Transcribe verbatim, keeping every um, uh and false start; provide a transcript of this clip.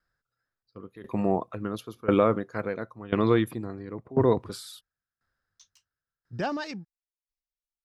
Solo que como, al menos pues por el lado de mi carrera, como yo no soy financiero puro, pues Dama